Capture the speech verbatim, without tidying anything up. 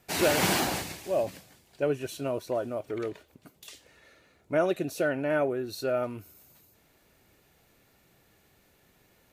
So, well, that was just snow sliding off the roof. My only concern now is um,